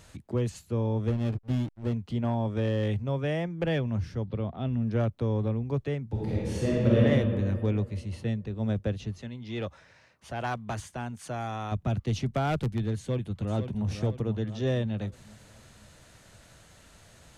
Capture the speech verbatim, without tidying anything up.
di questo venerdì ventinove novembre, uno sciopero annunciato da lungo tempo che sembrerebbe, da quello che si sente come percezione in giro, sarà abbastanza partecipato, più del solito, tra l'altro uno sciopero del genere